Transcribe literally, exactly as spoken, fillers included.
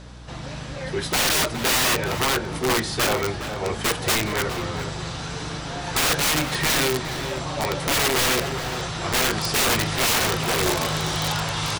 So we started out today at one forty-seven on a fifteen minute run. one eighty-two on a twenty minute, one seventy-five on a twenty minute.